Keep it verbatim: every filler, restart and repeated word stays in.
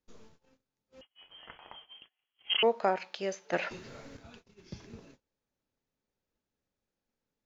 рок оркестр